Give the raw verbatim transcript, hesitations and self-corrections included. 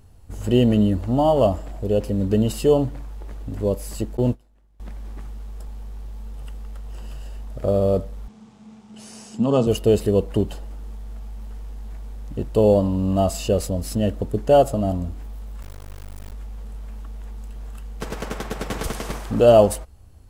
Времени мало, вряд ли мы донесем. двадцать секунд. Ну, разве что если вот тут. И то он нас сейчас он снять попытаться, наверное. Да,